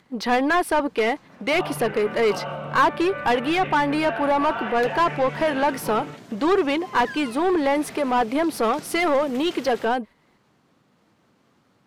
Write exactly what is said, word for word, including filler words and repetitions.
झरना सबके देख सकैत अछि, आकि अड़गियापांडियापुरमक बड़का पोखरि लगसँ दूरबीन आकि जूम लेंस के माध्यम सँ सेहो नीक जकाँ